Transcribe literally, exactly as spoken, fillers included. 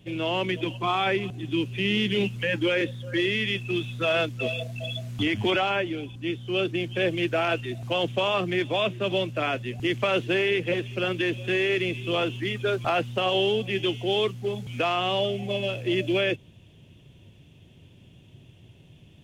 Em nome do Pai, e do Filho e do Espírito Santo. E curai-os de suas enfermidades, conforme vossa vontade. E fazei resplandecer em suas vidas a saúde do corpo, da alma e do espírito.